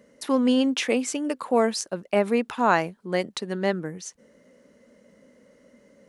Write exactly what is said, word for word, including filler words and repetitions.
This will mean tracing the course of every pi lent to the members.